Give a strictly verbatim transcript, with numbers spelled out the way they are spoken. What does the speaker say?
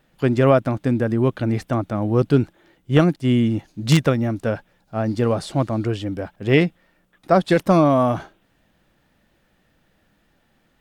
Jerwa Tang Tendali Wakanistan Tang Wotun Yang Ti Jita Nyamta Jerwa Swantang Drojimba Re Tap Chertan